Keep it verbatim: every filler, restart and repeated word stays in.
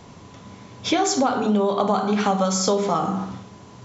Here's what we know about the harvest so far.